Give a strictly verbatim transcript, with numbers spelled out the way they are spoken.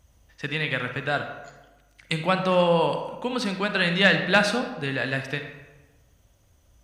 se tiene que respetar. En cuanto, ¿cómo se encuentra hoy en día el plazo de la, la extensión?